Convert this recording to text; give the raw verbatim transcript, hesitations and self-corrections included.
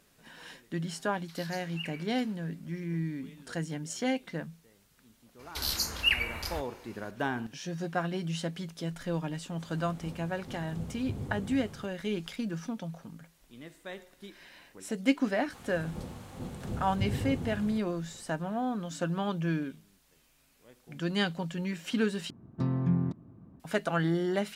de l'histoire littéraire italienne du treizième siècle. Je veux parler du chapitre qui a trait aux relations entre Dante et Cavalcanti, a dû être réécrit de fond en comble. Cette découverte a en effet permis aux savants non seulement de donner un contenu philosophique, en fait en l'affirmant,